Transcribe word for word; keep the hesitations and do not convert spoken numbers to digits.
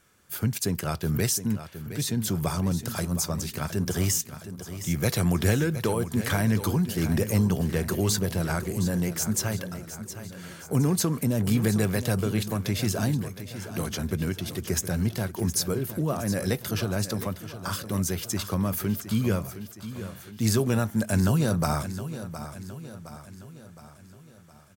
fünfzehn Grad im Westen bis hin zu warmen dreiundzwanzig Grad in Dresden. Die Wettermodelle deuten keine grundlegende Änderung der Großwetterlage in der nächsten Zeit an. Und nun zum Energiewende-Wetterbericht von Tichys Einblick. Deutschland benötigte gestern Mittag um zwölf Uhr eine elektrische Leistung von achtundsechzig Komma fünf Gigawatt. Die sogenannten Erneuerbaren